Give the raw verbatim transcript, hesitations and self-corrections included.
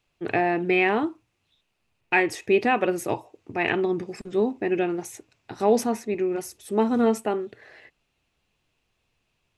äh, mehr als später, aber das ist auch bei anderen Berufen so. Wenn du dann das raus hast, wie du das zu machen hast, dann